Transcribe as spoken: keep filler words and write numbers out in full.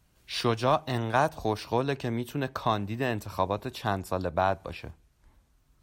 شجاع انقدر خوشقوله که میتونه کاندید انتخابات چند سال بعد باشه